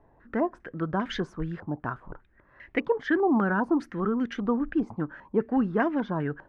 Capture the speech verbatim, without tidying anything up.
текст, додавши своїх метафор. Таким чином ми разом створили чудову пісню, яку, я вважаю,